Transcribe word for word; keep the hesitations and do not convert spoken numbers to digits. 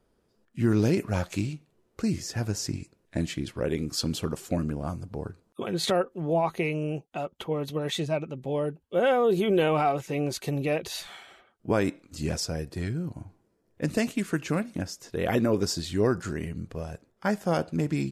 You're late, Rocky. Please have a seat. And she's writing some sort of formula on the board. Going to start walking up towards where she's at at the board. Well, you know how things can get. Why, yes, I do. And thank you for joining us today. I know this is your dream, but I thought maybe